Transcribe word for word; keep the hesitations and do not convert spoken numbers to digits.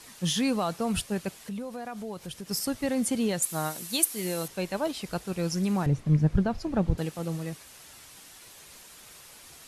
живо о том, что это клевая работа, что это супер интересно. Есть ли вот твои товарищи, которые занимались, там, не знаю, продавцом работали, подумали,